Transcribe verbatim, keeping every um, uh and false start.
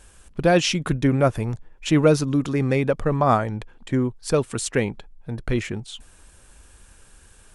But as she could do nothing, she resolutely made up her mind to self-restraint and patience.